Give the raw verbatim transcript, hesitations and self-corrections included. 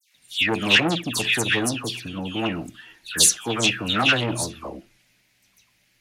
Jednoręki potwierdzająco kiwnął dłonią, lecz słowem się nadal nie ozwał.